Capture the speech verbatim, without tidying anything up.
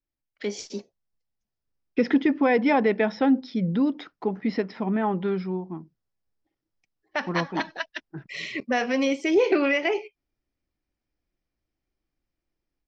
précis. Qu'est-ce que tu pourrais dire à des personnes qui doutent qu'on puisse être formé en deux jours? Pour leur... Bah, venez essayer, vous verrez.